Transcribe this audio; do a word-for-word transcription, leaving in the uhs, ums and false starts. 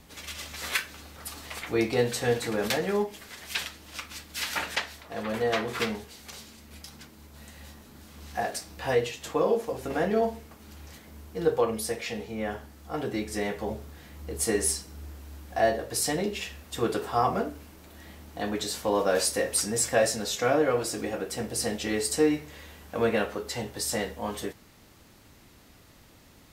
We again turn to our manual, and we're now looking at page twelve of the manual. In the bottom section here, under the example, it says add a percentage to a department, and we just follow those steps. In this case, in Australia, obviously we have a ten percent G S T, and we're going to put ten percent onto